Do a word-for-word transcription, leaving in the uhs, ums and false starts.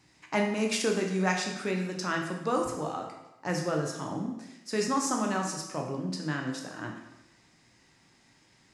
and make sure that you actually created the time for both work as well as home. So it's not someone else's problem to manage that.